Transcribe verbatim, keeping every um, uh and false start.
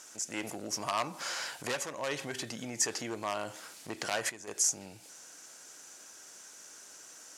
ins Leben gerufen haben. Wer von euch möchte die Initiative mal mit drei, vier Sätzen